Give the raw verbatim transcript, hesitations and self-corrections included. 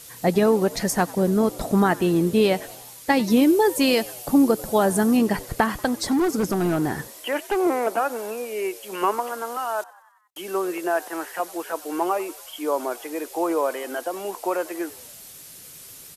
Aja uga chasa ko no thuma de indi ta yemma je khong go thwa zang ing ga ta tang chamos go zong yo na jertang da ni mamang na nga jilo rina tang sapu sapu mangai kiyo mar chegere koyo are na ta mu kora te